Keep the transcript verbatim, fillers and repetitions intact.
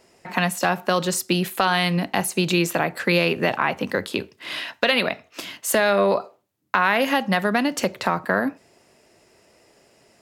that kind of stuff. They'll just be fun S V Gs that I create that I think are cute. But anyway, so I had never been a TikToker.